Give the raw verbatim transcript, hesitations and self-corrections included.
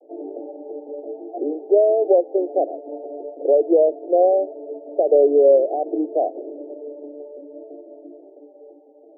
اینجا واشنگتن است. رادیو آشنا، صدای امریکا.